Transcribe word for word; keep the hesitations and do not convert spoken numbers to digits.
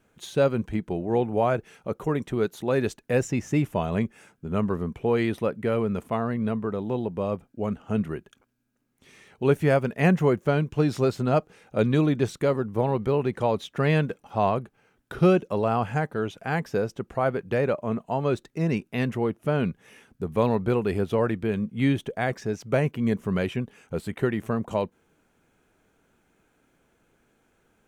seven people worldwide, according to its latest S E C filing. The number of employees let go in the firing numbered a little above one hundred. Well, if you have an Android phone, please listen up. A newly discovered vulnerability called StrandHog could allow hackers access to private data on almost any Android phone. The vulnerability has already been used to access banking information. A security firm called